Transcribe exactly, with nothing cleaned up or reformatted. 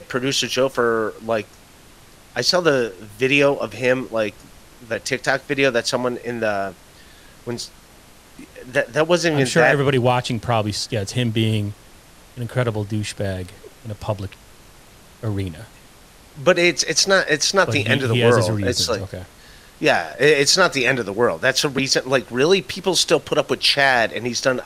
producer Joe for like, I saw the video of him, like the TikTok video that someone in the, when that, that wasn't even I'm sure that, everybody watching probably, yeah, it's him being an incredible douchebag in a public arena. But it's, it's not, it's not but the he, end of the world. It's like, okay. Yeah, it's not the end of the world. That's a reason. Like, really, people still put up with Chad, and he's done